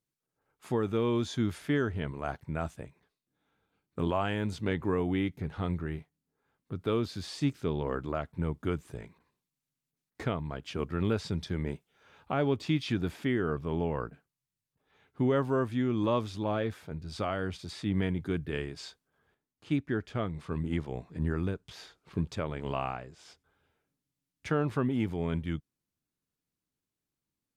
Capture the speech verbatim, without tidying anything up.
For those who fear him lack nothing. The lions may grow weak and hungry, but those who seek the Lord lack no good thing. Come, my children, listen to me. I will teach you the fear of the Lord. Whoever of you loves life and desires to see many good days, keep your tongue from evil and your lips from telling lies. Turn from evil and do